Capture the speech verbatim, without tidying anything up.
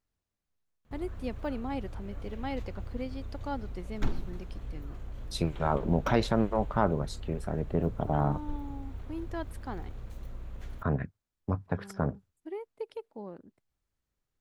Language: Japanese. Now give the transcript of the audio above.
あれってやっぱりマイル貯めてる？マイルっていうかクレジットカードって全部自分で切ってんの？違う。もう会社のカードが支給されてるかあら、ー、ポイントはつかない。つかない。全くつかない。あー、それって結構